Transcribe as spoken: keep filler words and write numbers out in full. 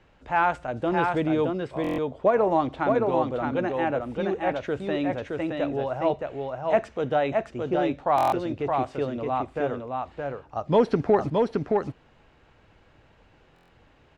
Past, I've done Past, this video, I've done this video uh, quite a long time quite ago, a long but time I'm going to add a I'm few extra things extra I think that will help that will help expedite, expedite the healing process, healing and get process you feeling, and get a, lot you feeling a lot better. Uh, most important, most important.